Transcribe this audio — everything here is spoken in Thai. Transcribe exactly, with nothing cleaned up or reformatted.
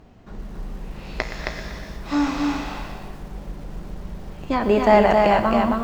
อยากดีใจแบบแกบ้าง